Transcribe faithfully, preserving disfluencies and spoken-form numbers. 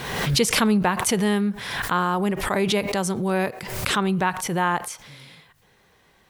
just coming back to them. Uh, when a project doesn't work, coming back to that.